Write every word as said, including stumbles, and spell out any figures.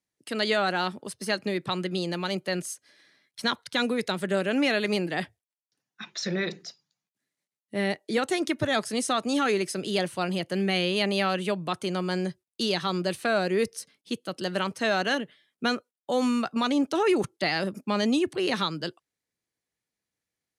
kunna göra, och speciellt nu i pandemin när man inte ens knappt kan gå utanför dörren mer eller mindre. Absolut. Eh, jag tänker på det också, ni sa att ni har ju liksom erfarenheten med er, ni har jobbat inom en e-handel förut, hittat leverantörer, men om man inte har gjort det, man är ny på e-handel,